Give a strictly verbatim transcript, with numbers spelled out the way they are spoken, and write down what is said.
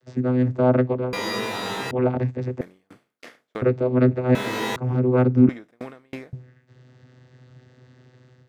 Si también estaba recordando volar este se tenía. Sobre todo por el tema de madrugar duro. Yo tengo una amiga